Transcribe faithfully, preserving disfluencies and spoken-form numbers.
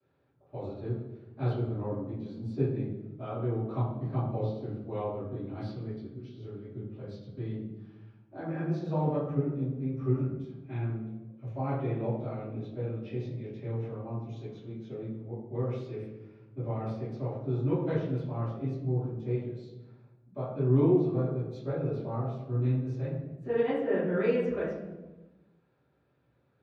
positive, as with the Northern Beaches in Sydney, uh, they will come, become positive while they're being isolated, which is a really good place to be. I mean, and this is all about prudent, being prudent. And a five-day lockdown is better than chasing your tail for a month or six weeks, or even w- worse if the virus takes off. Because there's no question this virus is more contagious, but the rules about the spread of this virus remain the same. So to answer Maria's question,